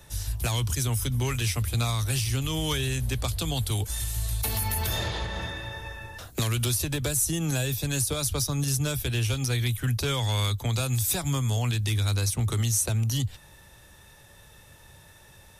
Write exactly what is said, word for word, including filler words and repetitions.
La reprise en football des championnats régionaux et départementaux. Dans le dossier des bassines, la F N S E A soixante-dix-neuf et les jeunes agriculteurs condamnent fermement les dégradations commises samedi